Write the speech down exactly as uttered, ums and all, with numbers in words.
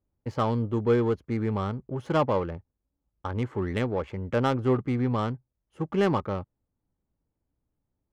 सावन दुबय वचपी विमान उसरा पावलें आनी फुडलें वॉशिंग्टनाक जोडपी विमान चुकलें म्हाका.